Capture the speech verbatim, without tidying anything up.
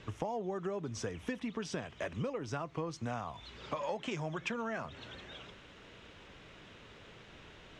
fall wardrobe and save fifty percent at Miller's Outpost now. Uh, okay, Homer, turn around.